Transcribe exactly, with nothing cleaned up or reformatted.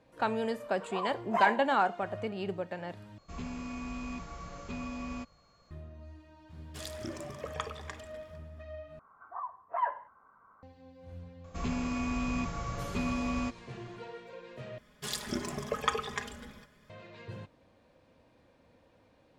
Communist கட்சியினர் கண்டன ஆர்ப்பாட்டத்தில் ஈடுபட்டனர்.